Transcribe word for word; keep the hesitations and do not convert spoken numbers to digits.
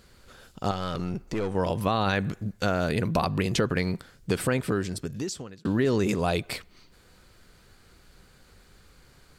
um, the overall vibe, uh, you know, Bob reinterpreting the Frank versions, but this one is really like,